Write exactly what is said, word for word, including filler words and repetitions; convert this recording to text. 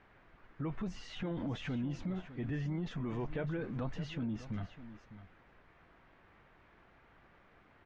L'opposition au sionisme est désignée sous le vocable d'antisionisme.